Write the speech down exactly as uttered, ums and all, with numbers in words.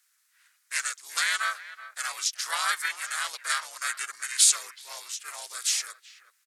in Atlanta, and I was driving in Alabama when I did a mini-sode while I was doing all that shit.